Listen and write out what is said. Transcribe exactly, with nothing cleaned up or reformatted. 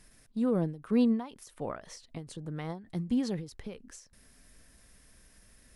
"You are in the Green Knight's forest," answered the man, "and these are his pigs."